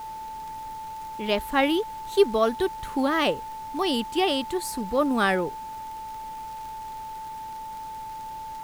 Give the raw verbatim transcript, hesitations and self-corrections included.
Referee, সি বলটো থুৱায়। মই এতিয়া এইটো চুব নোৱাৰোঁ।